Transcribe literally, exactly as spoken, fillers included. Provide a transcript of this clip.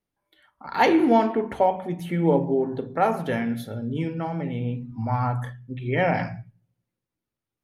I want to talk with you about the president's uh, new nominee, Mark Guerin.